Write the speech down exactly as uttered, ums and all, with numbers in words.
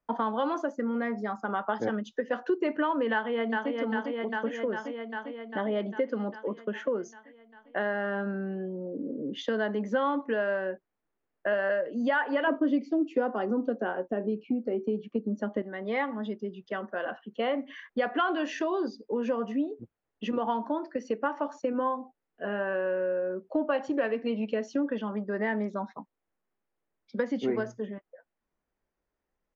Enfin, vraiment, ça, c'est mon avis, hein, ça m'appartient. Ouais. Mais tu peux faire tous tes plans, mais la réalité te montre autre chose. La réalité te montre autre chose. Euh, je te donne un exemple. Il euh, y, a, y a la projection que tu as. Par exemple, toi, tu as vécu, tu as été éduqué d'une certaine manière. Moi, j'ai été éduquée un peu à l'africaine. Il y a plein de choses, aujourd'hui, je me rends compte que ce n'est pas forcément euh, compatible avec l'éducation que j'ai envie de donner à mes enfants. Je ne sais pas si tu oui. vois ce que je veux dire.